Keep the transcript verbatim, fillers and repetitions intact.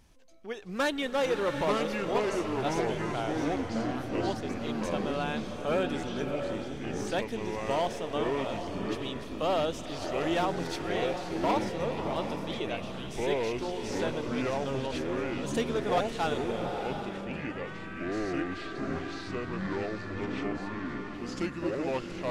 With Man United are above us. What? That's a good comparison. Fourth is Inter Milan, third is Liverpool, second is Barcelona, which means first is Real Madrid. Barcelona are undefeated actually, six draws, seven wins, no losses. Let's take a look at our calendar. Undefeated actually, six draws, seven wins, no losses. Let's take a look at our calendar.